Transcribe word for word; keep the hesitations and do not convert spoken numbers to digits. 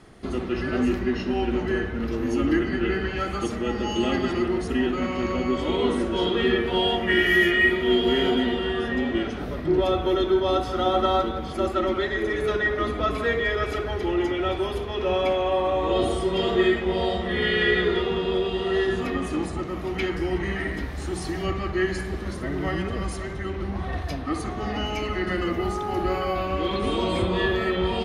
Zato što nam je prišao trenutak nezadovoljnosti, da Tvoja ta blagost prijetna Tvoj blagoslovi, Gospodi pomiluj. Duvat bole, duvat stradan, za starobenici za divno spasenje, da se pomolime na Gospoda. Gospodi pomiluj. За да се осветат овие боги, со силата, действото и стекувањето на Светиот Дух, да се помолиме на Господа.